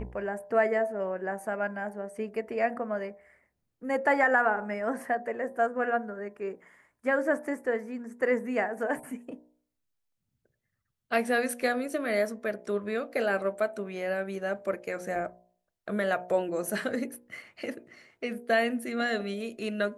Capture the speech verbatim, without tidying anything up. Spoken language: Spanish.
tipo las toallas o las sábanas o así, que te digan como de, neta, ya lávame, o sea, te la estás volando de que ya usaste estos jeans tres días o así. Ay, ¿sabes qué? A mí se me haría súper turbio que la ropa tuviera vida porque, o sea, me la pongo, ¿sabes? Es- Está encima de mí y no